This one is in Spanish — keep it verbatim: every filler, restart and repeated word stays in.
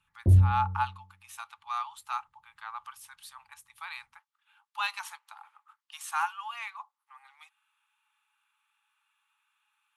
pensar algo que quizá te pueda gustar, porque cada percepción es diferente, pues hay que aceptarlo. Quizá luego, no en el mismo